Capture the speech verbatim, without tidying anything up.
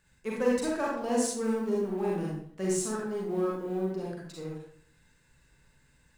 If they took up less room than women, they certainly were more decorative.